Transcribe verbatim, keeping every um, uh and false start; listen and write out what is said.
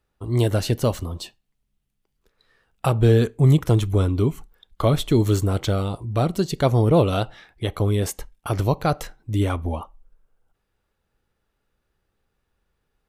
nie da się cofnąć. Aby uniknąć błędów, Kościół wyznacza bardzo ciekawą rolę, jaką jest adwokat diabła.